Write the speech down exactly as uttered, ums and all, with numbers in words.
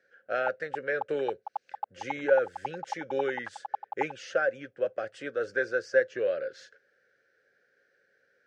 Atendimento dia vinte e dois em Charito, a partir das dezessete horas.